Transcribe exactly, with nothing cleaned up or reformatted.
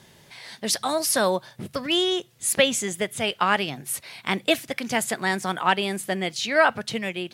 There's also three spaces that say audience. And if the contestant lands on audience, then it's your opportunity